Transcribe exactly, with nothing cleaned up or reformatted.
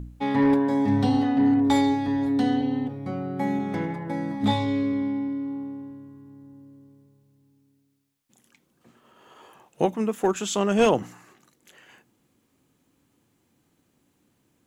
Welcome to Fortress on a Hill.